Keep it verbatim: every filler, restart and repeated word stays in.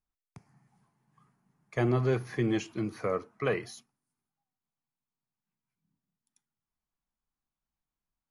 Canada finished in third place.